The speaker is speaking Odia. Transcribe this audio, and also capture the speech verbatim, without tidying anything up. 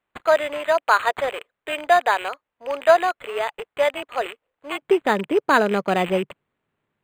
କରିଣୀର ପାହାଚରେ ପିଣ୍ଡଦାନ, ମୁଣ୍ଡନ କ୍ରିୟା ଇତ୍ୟାଦି ଭଳି ନୀତିକାନ୍ତି ପାଳନ କରାଯାଇଥାଏ।